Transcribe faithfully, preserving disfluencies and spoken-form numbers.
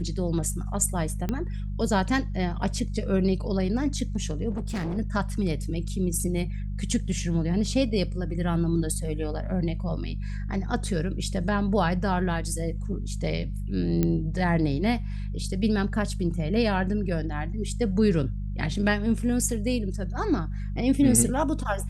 öğrencide olmasını asla istemem. O zaten e, açıkça örnek olayından çıkmış oluyor. Bu kendini tatmin etme, kimisini küçük düşürme oluyor. Hani şey de yapılabilir anlamında söylüyorlar örnek olmayı. Hani atıyorum işte ben bu ay Darül Acize işte m, derneğine işte bilmem kaç bin T L yardım gönderdim. İşte buyurun. Yani şimdi ben influencer değilim tabii ama yani influencerlar bu tarz